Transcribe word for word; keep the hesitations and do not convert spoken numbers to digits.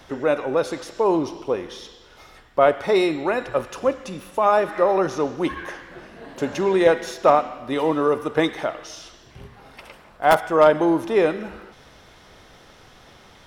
to rent a less exposed place by paying rent of twenty-five dollars a week to Juliette Stott, the owner of the Pink House. After I moved in,